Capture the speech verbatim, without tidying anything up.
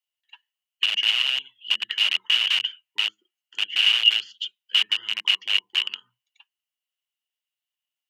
In German, he became acquainted with the geologist Abraham Gottlob Brunner.